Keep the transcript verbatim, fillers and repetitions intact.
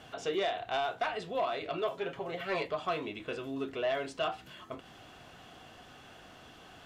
So yeah, uh, that is why I'm not going to probably hang it behind me because of all the glare and stuff. I'm